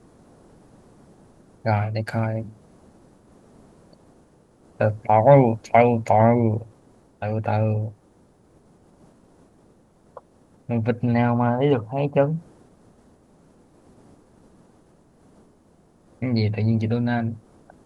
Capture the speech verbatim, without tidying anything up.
Rồi để coi. Từ từ từ từ từ từ vịt nào mà lấy được hai chân? Cái gì tự nhiên chị tôi nên